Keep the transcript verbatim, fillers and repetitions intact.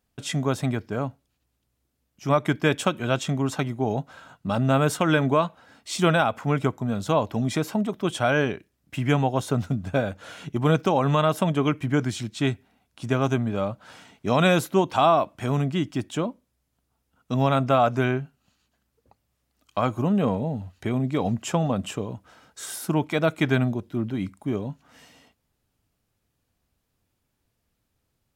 여자친구가 생겼대요. 중학교 때 첫 여자친구를 사귀고 만남의 설렘과 실연의 아픔을 겪으면서 동시에 성적도 잘 비벼 먹었었는데 이번에 또 얼마나 성적을 비벼 드실지 기대가 됩니다. 연애에서도 다 배우는 게 있겠죠? 응원한다 아들. 아 그럼요. 배우는 게 엄청 많죠. 스스로 깨닫게 되는 것들도 있고요.